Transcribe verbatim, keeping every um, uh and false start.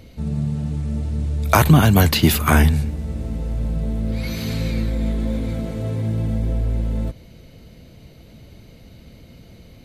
Atme einmal tief ein